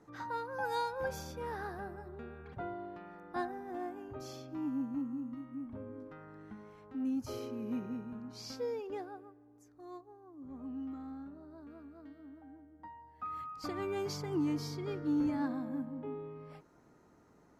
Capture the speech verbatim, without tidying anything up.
好像爱情，你去是要匆忙，这人生也是一样，